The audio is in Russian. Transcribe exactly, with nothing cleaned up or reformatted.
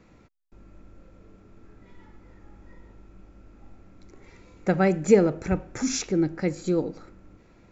давай дело про пушкина козел